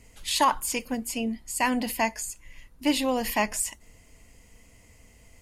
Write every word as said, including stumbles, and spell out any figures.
shot sequencing, sound effects, visual effects,